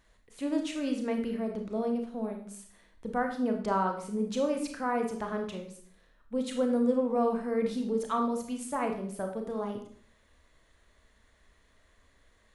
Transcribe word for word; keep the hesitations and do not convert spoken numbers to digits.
Through the trees might be heard the blowing of horns, the barking of dogs, and the joyous cries of the hunters, which when the little roe heard he was almost beside himself with delight.